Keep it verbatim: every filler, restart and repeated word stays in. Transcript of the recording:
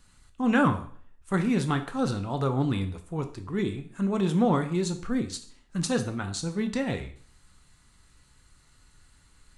"Oh no, for he is my cousin, although only in the fourth degree, and what is more, he is a priest, and says the Mass every day."